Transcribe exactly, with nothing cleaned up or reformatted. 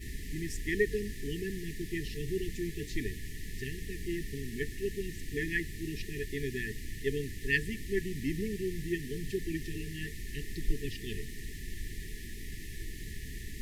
তিনি skeleton woman নাটকের সহ-রচয়িতা ছিলেন, যা তাকে দ্য মেট্রোপ্লাস প্লেরাইট পুরস্কার এনে দেয় এবং ট্র্যাজিক লেডি লিভিং রুম দিয়ে মঞ্চ পরিচালনায় আত্মপ্রকাশ করে।